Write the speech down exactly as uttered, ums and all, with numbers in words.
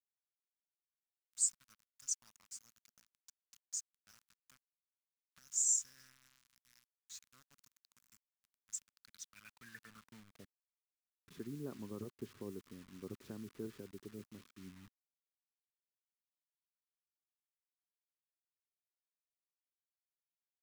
بس أنا بتسمع الأطفال كده بس بس مش اللي هو برضه بتكون إيه مثلا ممكن أسمع لها كل فين وفين كده. شيرين لا، ما جربتش خالص يعني، ما جربتش اعمل سيرش قبل كده اسمع شيرين.